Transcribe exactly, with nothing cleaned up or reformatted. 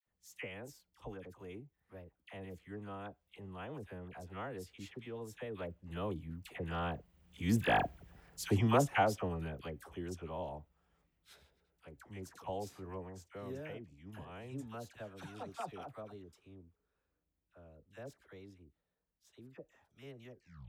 stance politically. Right. And if you're not in line with him as an artist, he should be able to say, like, no, you cannot use that. So he must have someone that, like, clears it all. Like, makes calls to the Rolling Stones. Yeah. Hey, do you mind? He must have a music suit, probably a team. Uh, that's crazy. So you've got, man, you